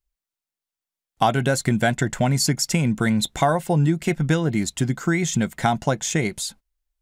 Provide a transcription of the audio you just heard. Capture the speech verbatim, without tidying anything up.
Autodesk Inventor twenty sixteen brings powerful new capabilities to the creation of complex shapes.